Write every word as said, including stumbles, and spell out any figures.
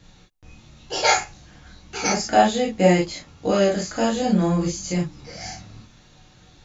расскажи пять ой расскажи новости